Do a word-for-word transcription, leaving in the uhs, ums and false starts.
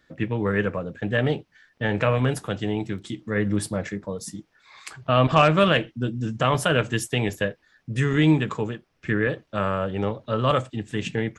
people worried about the pandemic and governments continuing to keep very loose monetary policy. Um, however, like the, the downside of this thing is that during the COVID period, uh, you know, a lot of inflationary